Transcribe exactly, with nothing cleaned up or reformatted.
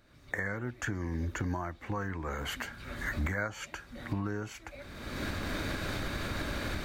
Add a tune to my playlist. Guest list.